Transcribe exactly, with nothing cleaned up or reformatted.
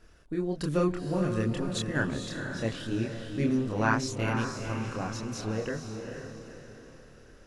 We will devote one of them to experiment, said he, leaving the last standing upon the glass insulator.